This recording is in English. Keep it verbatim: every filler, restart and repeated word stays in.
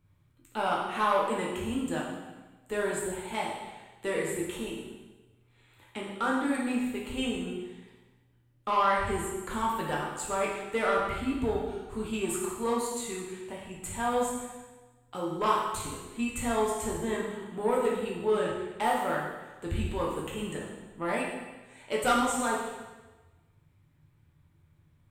uh, how in a kingdom there is the head, there is the king. And underneath the king are his confidants, right? There are people who he is close to that he tells a lot to. He tells to them more than he would ever the people of the kingdom, right? It's almost like